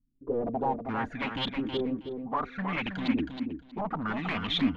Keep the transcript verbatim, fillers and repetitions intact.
കോടതികൾ കേസിലേക്ക് ഏൽപ്പിക്കാൻ വർഷങ്ങളെടുക്കുമെങ്കിൽ നമുക്ക് നല്ല ആവശ്യം.